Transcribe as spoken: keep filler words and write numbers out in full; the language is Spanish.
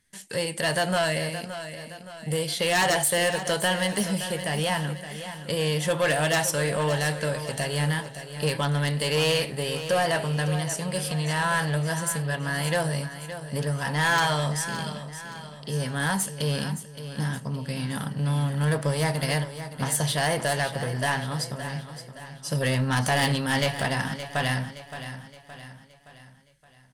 eh, tratando de, de llegar a ser totalmente vegetariano. Eh, yo por ahora soy ovo-lacto vegetariana. Eh, cuando me enteré de toda la contaminación que generaban los gases invernaderos de, de los ganados y, y demás, eh, nada, como que no, no, no lo podía creer, más allá de toda la crueldad, ¿no? Sobre, sobre matar animales para, para